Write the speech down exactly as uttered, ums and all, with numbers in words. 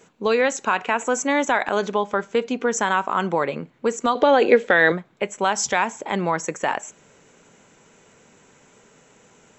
Lawyerist podcast listeners are eligible for fifty percent off onboarding. With Smokeball at your firm, it's less stress and more success.